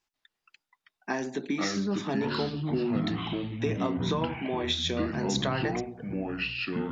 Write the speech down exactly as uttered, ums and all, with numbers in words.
As the pieces As of the honeycomb pieces of cooled, honeycomb they cooled, absorbed moisture and they started absorb moisture